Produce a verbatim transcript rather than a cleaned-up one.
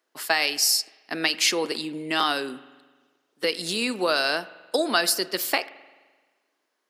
face and make sure that you know that you were almost a defect